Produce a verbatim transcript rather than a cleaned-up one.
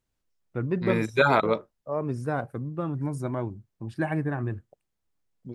فالبيت بقى من مت- الزهق بقى. اه مش زهق، فالبيت بقى متنظم قوي، فمش لاقي حاجه تاني اعملها.